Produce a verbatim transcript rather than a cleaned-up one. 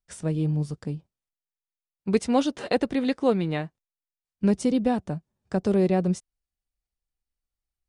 к своей музыкой. Быть может, это привлекло меня. Но те ребята, которые рядом с